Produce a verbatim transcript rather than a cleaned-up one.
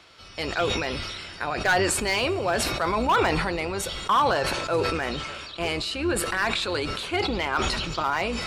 in Oatman. How it got its name was from a woman. Her name was Olive Oatman, and she was actually kidnapped by